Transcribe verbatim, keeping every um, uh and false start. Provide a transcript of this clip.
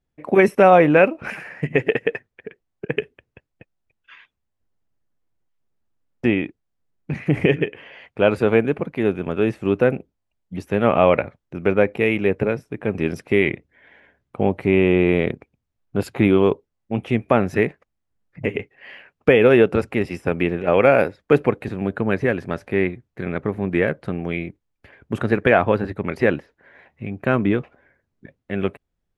Cuesta bailar. Sí. Claro, se ofende porque los demás lo disfrutan y usted no. Ahora, es verdad que hay letras de canciones que como que lo escribió un chimpancé, pero hay otras que sí están bien elaboradas, pues porque son muy comerciales, más que tener una profundidad, son muy, buscan ser pegajosas y comerciales. En cambio, en lo que